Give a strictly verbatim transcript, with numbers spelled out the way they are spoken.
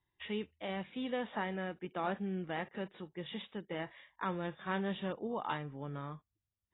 schrieb er viele seiner bedeutenden Werke zur Geschichte der amerikanischen Ureinwohner.